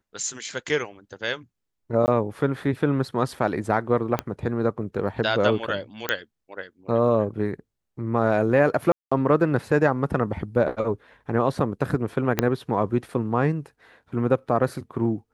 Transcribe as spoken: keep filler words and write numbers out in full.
بس مش فاكرهم، انت فاهم. اه، وفيلم في فيلم اسمه اسف على الازعاج برضه لاحمد حلمي، ده كنت ده بحبه ده قوي كان. مرعب مرعب مرعب مرعب اه مرعب. بي... ما اللي هي الافلام الامراض النفسيه دي عامه انا بحبها قوي. يعني هو اصلا متاخد من فيلم اجنبي اسمه A Beautiful Mind. الفيلم ده بتاع راسل كرو.